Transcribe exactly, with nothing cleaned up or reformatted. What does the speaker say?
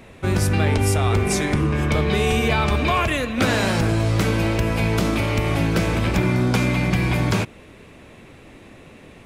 His mates are too, but me, I'm a modern man.